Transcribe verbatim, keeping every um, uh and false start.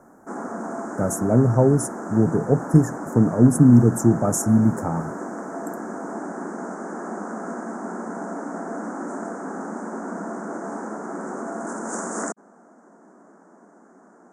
Das Langhaus wurde optisch von außen wieder zur Basilika.